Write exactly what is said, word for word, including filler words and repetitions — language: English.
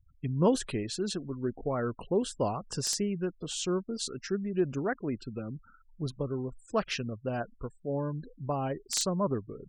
In most cases, it would require close thought to see that the service attributed directly to them was but a reflection of that performed by some other good.